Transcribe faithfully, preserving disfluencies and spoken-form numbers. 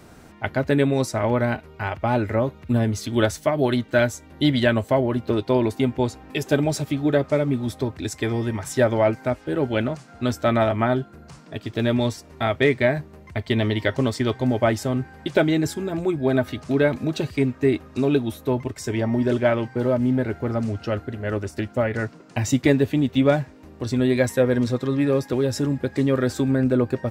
Acá tenemos ahora a Balrog, una de mis figuras favoritas y villano favorito de todos los tiempos. Esta hermosa figura para mi gusto les quedó demasiado alta, pero bueno, no está nada mal. Aquí tenemos a Vega, aquí en América conocido como Bison, y también es una muy buena figura. Mucha gente no le gustó porque se veía muy delgado, pero a mí me recuerda mucho al primero de Street Fighter. Así que en definitiva, por si no llegaste a ver mis otros videos, te voy a hacer un pequeño resumen de lo que pasó